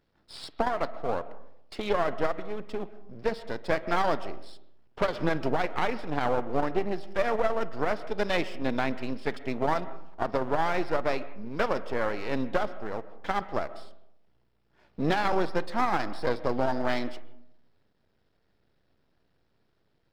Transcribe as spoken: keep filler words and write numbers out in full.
Spartacorp, T R W to Vista Technologies. President Dwight Eisenhower warned in his farewell address to the nation in nineteen sixty-one of the rise of a military-industrial complex. Now is the time, says the long-range